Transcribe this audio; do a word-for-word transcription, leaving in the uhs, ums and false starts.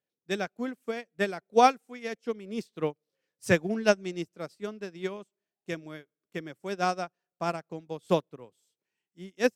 de la cual fue, de la cual fui hecho ministro, según la administración de Dios que me, que me fue dada para con vosotros. Y es